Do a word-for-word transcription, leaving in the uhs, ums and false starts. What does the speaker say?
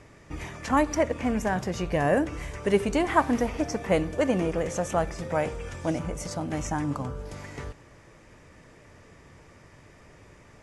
Try to take the pins out as you go, but if you do happen to hit a pin with your needle, it's less likely to break when it hits it on this angle.